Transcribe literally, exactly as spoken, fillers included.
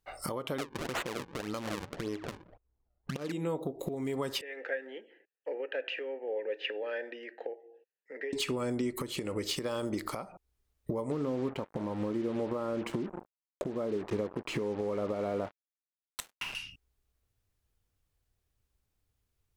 awatali kukosawo kwonna mu mateeka balina okukuumibwa kyenkanyi obutatyoboolwa kiwandiiko ng'ekiwandiiko kino bwe kirambika wamu n'obutakuma muliro mu bantu kubaleetera kutyoboola balala.